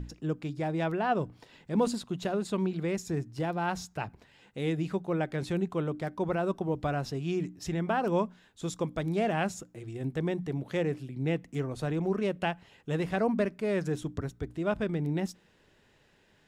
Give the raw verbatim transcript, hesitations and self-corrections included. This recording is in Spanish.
lo que ya había hablado. Hemos escuchado eso mil veces, ya basta. Eh, dijo con la canción y con lo que ha cobrado como para seguir. Sin embargo, sus compañeras, evidentemente mujeres, Linet y Rosario Murrieta, le dejaron ver que desde su perspectiva femenina es